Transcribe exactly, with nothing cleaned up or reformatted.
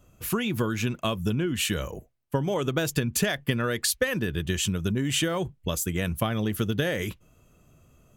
free version of The News Show. For more of the best in tech in our expanded edition of The News Show, plus the end finally for the day,